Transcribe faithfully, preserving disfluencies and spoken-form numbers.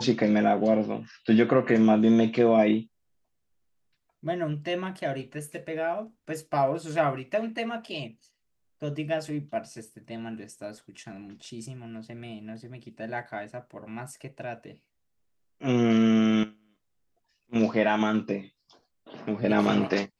música y me la guardo. Entonces yo creo que más bien me quedo ahí. Bueno, un tema que ahorita esté pegado, pues pa' vos, o sea, ahorita un tema que tú digas, uy, parce, este tema lo he estado escuchando muchísimo, no se me, no se me quita de la cabeza por más que trate. Mm, mujer amante. Mujer ¿De quién? amante.